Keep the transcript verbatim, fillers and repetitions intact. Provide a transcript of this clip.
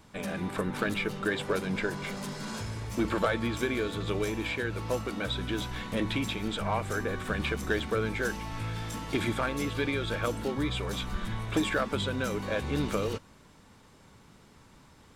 And from Friendship Grace Brethren Church. We provide these videos as a way to share the pulpit messages and teachings offered at Friendship Grace Brethren Church. If you find these videos a helpful resource, please drop us a note at info